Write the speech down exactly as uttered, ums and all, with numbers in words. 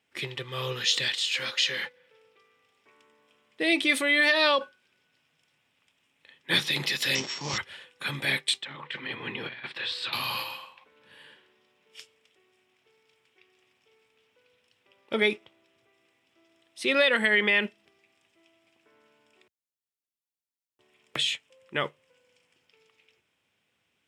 can demolish that structure. Thank you for your help. Nothing to thank for. Come back to talk to me when you have the saw. Okay. See you later, hairy man. No.